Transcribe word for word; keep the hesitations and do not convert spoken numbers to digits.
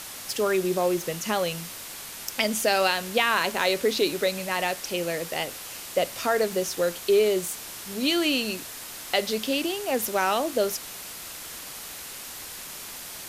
story we've always been telling. And so, um, yeah, I, I appreciate you bringing that up, Taylor, that that part of this work is really educating as well, those